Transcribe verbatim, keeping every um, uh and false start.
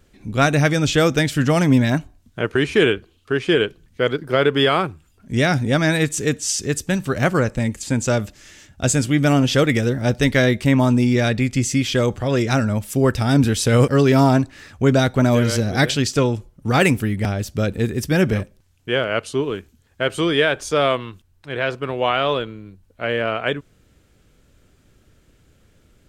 I'm glad to have you on the show. Thanks for joining me, man. I appreciate it. Appreciate it. Glad to, glad to be on. Yeah, yeah, man. It's it's it's been forever, I think, since I've uh, since we've been on a show together. I think I came on the uh, D T C show probably, I don't know, four times or so early on, way back when I was uh, actually still writing for you guys. But it, it's been a bit. Yeah, absolutely, absolutely. Yeah, it's um, it has been a while, and I uh, I